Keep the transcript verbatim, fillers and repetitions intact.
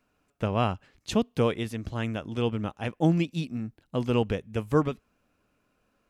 The uh, chotto is implying that little bit amount. I've only eaten a little bit. The verb of